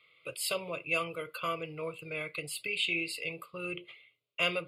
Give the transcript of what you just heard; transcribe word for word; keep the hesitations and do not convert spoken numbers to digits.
but somewhat younger common North American species include Amebopsis